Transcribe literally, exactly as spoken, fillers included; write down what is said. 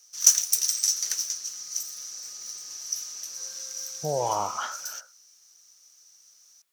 哇！